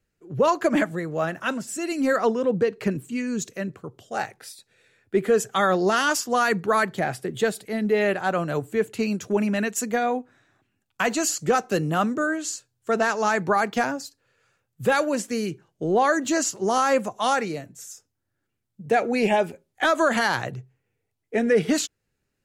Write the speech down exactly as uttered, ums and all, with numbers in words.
Welcome, everyone. I'm sitting here a little bit confused and perplexed because our last live broadcast that just ended, I don't know, fifteen, twenty minutes ago, I just got the numbers for that live broadcast. That was the largest live audience that we have ever had in the history